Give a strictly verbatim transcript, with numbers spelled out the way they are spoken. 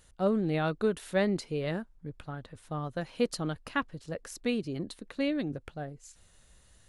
"Only our good friend here," replied her father, "hit on a capital expedient for clearing the place."